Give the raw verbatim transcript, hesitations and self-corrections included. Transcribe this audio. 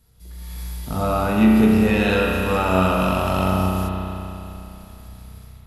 Uh, you could have uh,